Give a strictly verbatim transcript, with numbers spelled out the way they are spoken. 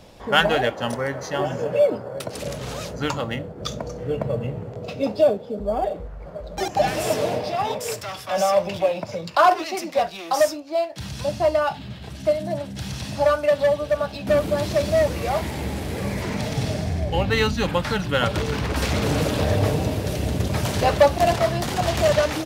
Ben de öyle yapacağım. Bu el şey almayacağım. Zırh alayım. Zırh alayım. You're joking, right? And I'll be waiting. Abi bir şey diyeceğim. Alabileceğin mesela senin hani paran biraz olduğu zaman ilk alacağın şey ne oluyor? Orada yazıyor. Bakarız beraber. Ya bakarak alıyorsun mesela ben